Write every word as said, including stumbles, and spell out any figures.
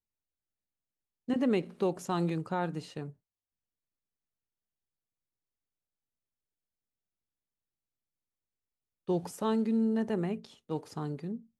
Ne demek doksan gün kardeşim? doksan gün ne demek? doksan gün.